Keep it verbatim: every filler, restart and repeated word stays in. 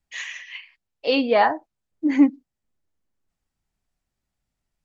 Y ya,